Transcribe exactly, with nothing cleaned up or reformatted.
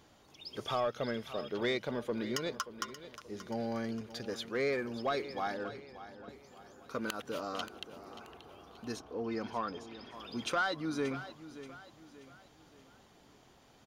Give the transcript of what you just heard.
The power coming from the red coming from the unit is going to this red and white wire coming out the uh, this O E M harness. We tried using